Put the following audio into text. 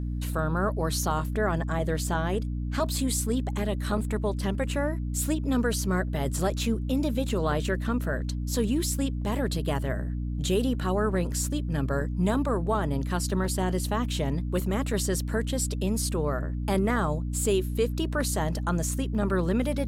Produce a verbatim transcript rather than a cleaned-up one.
Firmer or softer on either side? Helps you sleep at a comfortable temperature? Sleep Number smart beds let you individualize your comfort, so you sleep better together. J D Power ranks Sleep Number number one in customer satisfaction with mattresses purchased in-store. And now, save fifty percent on the Sleep Number limited